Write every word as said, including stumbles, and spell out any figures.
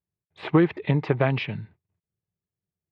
Swift intervention.